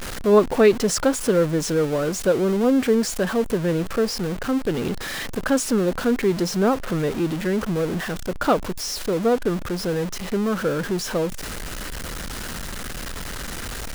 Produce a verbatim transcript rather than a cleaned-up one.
And what quite disgusted our visitor was, that when one drinks the health of any person in company, the custom of the country does not permit you to drink more than half the cup, which is filled up and presented to him or her whose health